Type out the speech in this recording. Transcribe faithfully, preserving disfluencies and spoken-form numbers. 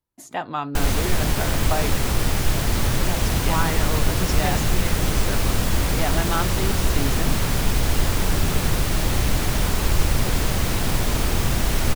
Stepmom knows we're gonna start a fight. That's yeah. wild. I just yeah. yeah, my mom's name's Susan.